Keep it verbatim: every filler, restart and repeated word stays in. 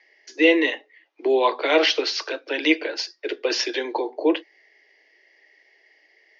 Deni buvo karštas katalikas ir pasirinko kurti